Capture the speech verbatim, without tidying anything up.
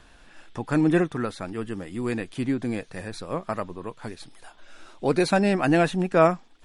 북한 문제를 둘러싼 요즘의 유엔의 기류 등에 대해서 알아보도록 하겠습니다. 오대사님 안녕하십니까?